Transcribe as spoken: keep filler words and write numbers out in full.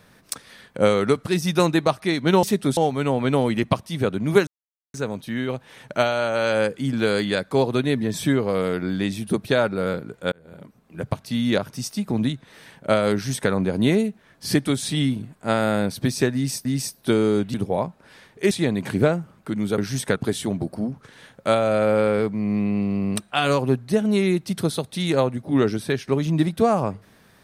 Euh, le président débarqué, mais non, c'est aussi, mais non, mais non, il est parti vers de nouvelles aventures. Euh, il, il a coordonné, bien sûr, euh, les Utopiales, euh, la partie artistique, on dit, euh, jusqu'à l'an dernier. C'est aussi un spécialiste euh, du droit et aussi un écrivain que nous avons jusqu'à pression beaucoup. Euh, alors, le dernier titre sorti, alors du coup, là, je sèche l'origine des victoires.